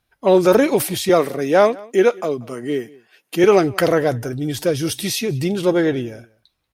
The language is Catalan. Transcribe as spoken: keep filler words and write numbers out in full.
El darrer oficial reial era el veguer, que era l'encarregat d'administrar justícia dins la vegueria.